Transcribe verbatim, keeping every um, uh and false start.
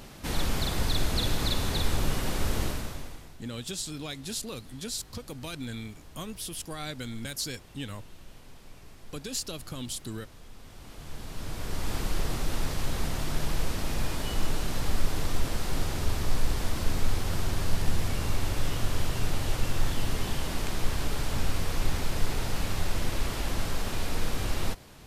You know, it's just like, just look, just click a button and unsubscribe and that's it, you know. But this stuff comes through.